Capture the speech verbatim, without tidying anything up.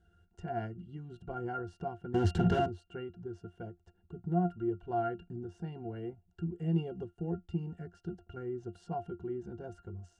Tag, used by Aristophanes to demonstrate this effect, could not be applied in the same way to any of the fourteen extant plays of Sophocles and Aeschylus.